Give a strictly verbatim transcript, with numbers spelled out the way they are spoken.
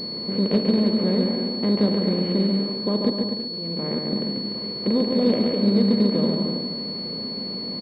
and domination while protecting the environment. It will play a significant role